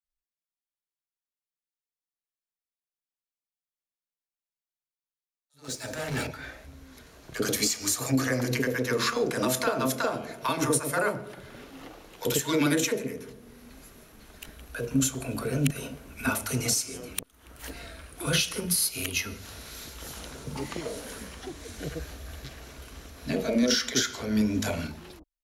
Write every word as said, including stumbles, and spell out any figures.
Neperlenk. Tai kad visi mūsų konkurentai tik apie tai ir šaukia. Nafta, nafta, amžiaus afera. O tu siūlai man ir čia tylėti. Bet mūsų konkurentai naftai nesėdi. O aš ten sėdžiu. Nepamiršk iš ko mintam.